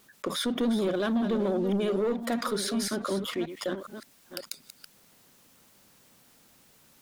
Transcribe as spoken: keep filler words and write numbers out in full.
pour soutenir l'amendement numéro quatre cent cinquante-huit.